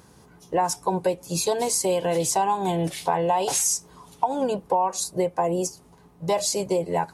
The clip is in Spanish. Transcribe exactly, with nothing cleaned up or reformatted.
Las competiciones se realizaron en el Palais Omnisports de París-Bercy de la